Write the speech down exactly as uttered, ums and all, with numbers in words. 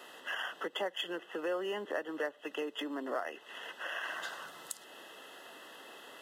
protection of civilians, and investigate human rights.